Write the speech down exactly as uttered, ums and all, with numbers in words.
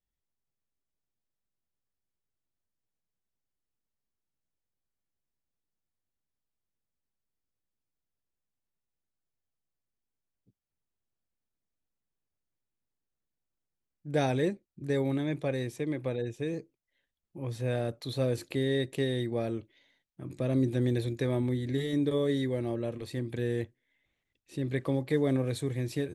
Dale, de una me parece, me parece. O sea, tú sabes que, que igual ah, para mí también es un tema muy lindo y bueno, hablarlo siempre, siempre como que bueno, resurgen cier-